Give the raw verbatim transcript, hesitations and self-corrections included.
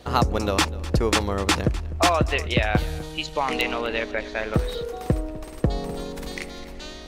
Hop window. Two of them are over there. Oh, there, yeah. He spawned in over there, back silos.